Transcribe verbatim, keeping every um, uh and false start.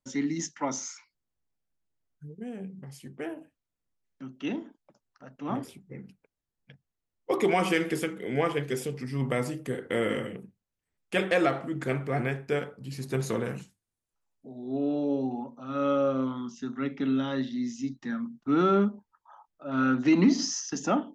c'est Liz-Pros. Ouais, bah super. OK. À toi? Bah, super. Ok, moi j'ai une question, moi j'ai une question toujours basique. Euh, quelle est la plus grande planète du système solaire? Oh, euh, c'est vrai que là, j'hésite un peu. Euh, Vénus, c'est ça?